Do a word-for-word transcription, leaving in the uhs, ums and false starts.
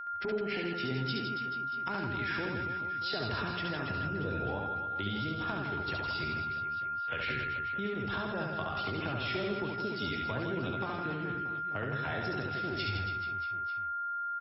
终身监禁。按理说呢，像他这样的恶魔理应判处绞刑，可是因为他在法庭上宣布自己怀孕了八个月，而孩子的父亲